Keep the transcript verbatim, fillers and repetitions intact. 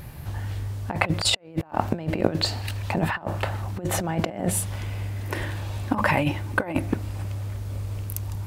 I could show you that. Maybe it would kind of help with some ideas. Okay, great.